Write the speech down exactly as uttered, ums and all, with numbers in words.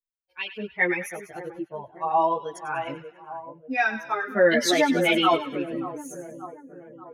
I compare myself to other people all the time. Yeah, it's hard. For, it's like, many different reasons.